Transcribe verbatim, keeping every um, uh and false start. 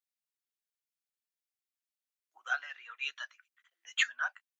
Udalerri horietatik jendetsuenak